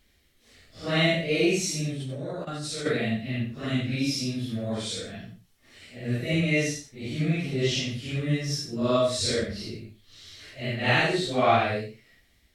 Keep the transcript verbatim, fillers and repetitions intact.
Plan A seems more uncertain, and plan B seems more certain. And the thing is, the human condition, humans love certainty. And that is why